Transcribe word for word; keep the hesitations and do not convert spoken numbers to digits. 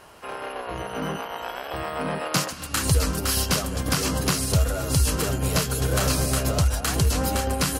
Zapuszczamy grunty zaraz, tam jak rasta.